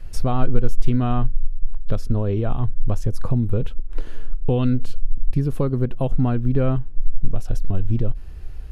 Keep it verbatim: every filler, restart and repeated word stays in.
zwar über das Thema das neue Jahr, was jetzt kommen wird. Und diese Folge wird auch mal wieder, was heißt mal wieder?